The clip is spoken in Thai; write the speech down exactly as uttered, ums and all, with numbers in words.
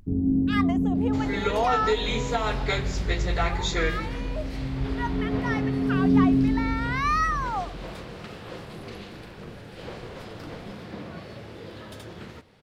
อ่านหนังสือพิมพ์วันนี้ค่ะ de Lisa und Götz bitte danke schön เรื่องนั้นกลายเป็นข่าวใหญ่ไปแล้ว